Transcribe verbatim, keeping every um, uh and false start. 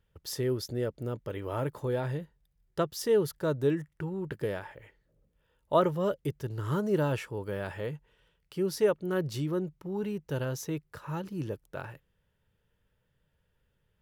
जब से उसने अपना परिवार खोया है तब से उसका दिल टूट गया है और वह इतना निराश हो गया है कि उसे अपना जीवन पूरी तरह से खाली लगता है।